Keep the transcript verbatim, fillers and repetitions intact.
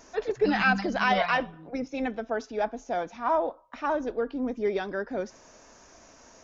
I was just going to ask, because I, I've we've seen of the first few episodes. How how is it working with your younger co